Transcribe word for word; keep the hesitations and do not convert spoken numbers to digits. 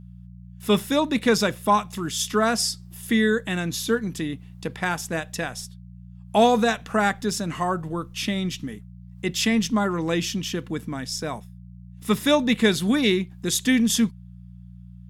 Fulfilled because I fought through stress, fear, and uncertainty to pass that test. All that practice and hard work changed me. It changed my relationship with myself. Fulfilled because we, the students who